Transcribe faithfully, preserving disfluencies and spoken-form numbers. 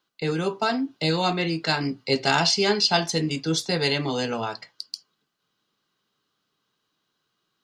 Europan, Hego Amerikan eta Asian saltzen dituzte bere modeloak.